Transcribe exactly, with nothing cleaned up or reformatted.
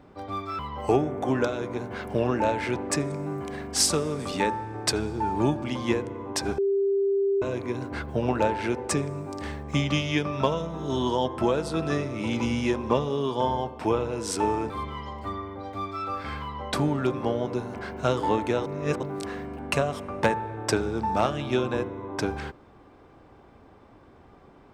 Au goulag, on l'a jeté, soviète, oubliette. On l'a jeté, il y est mort empoisonné, il y est mort empoisonné. Tout le monde a regardé, carpette, marionnette.